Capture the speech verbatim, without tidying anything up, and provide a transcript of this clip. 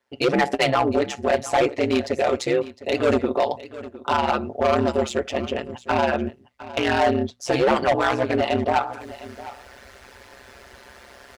Even if they know which website they need to go to, they go to Google um, or another search engine. Um, and so you don't know where they're going to end up.